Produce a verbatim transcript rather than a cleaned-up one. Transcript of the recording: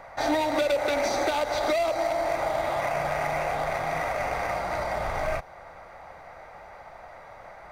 Room that have been snatched up.